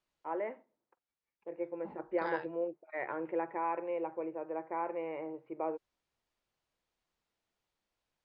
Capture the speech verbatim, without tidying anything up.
Ale? Perché come sappiamo Eh, comunque anche la carne, la qualità della carne eh, si basa